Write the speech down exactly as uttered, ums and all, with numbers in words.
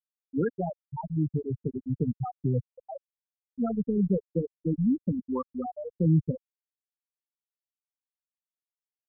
We're got commentators so that you can talk to us about you know, the things that, that, that you think work well, things that